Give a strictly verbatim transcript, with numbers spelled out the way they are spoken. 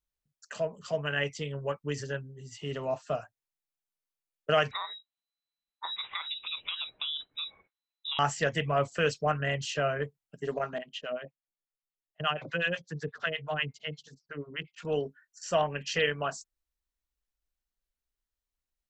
culminating and what Wizardom is here to offer. But I, last year I did my first one-man show. I did a one-man show. And I birthed and declared my intentions through a ritual song and sharing my